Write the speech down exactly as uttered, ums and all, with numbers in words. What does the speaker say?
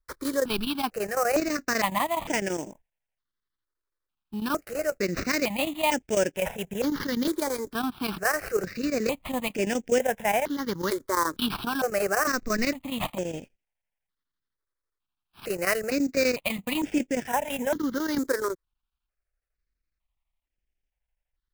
estilo de vida que no era para nada sano. No quiero pensar en ella porque si pienso en ella entonces va a surgir el hecho de que no puedo traerla de vuelta y solo me va a poner triste. Finalmente, el príncipe Harry no dudó en pronunciar